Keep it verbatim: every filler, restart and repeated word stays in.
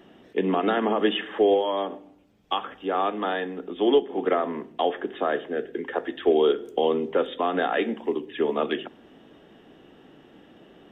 In Mannheim habe ich vor acht Jahren mein Soloprogramm aufgezeichnet im Kapitol und das war eine Eigenproduktion. Also ich